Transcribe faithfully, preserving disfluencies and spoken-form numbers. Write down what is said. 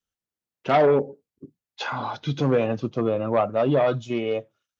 Ciao. Ciao, tutto bene, tutto bene. Guarda, io oggi